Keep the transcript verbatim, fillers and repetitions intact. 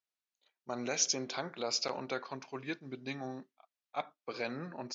Man lässt den Tanklaster unter kontrollierten Bedingungen abbrennen und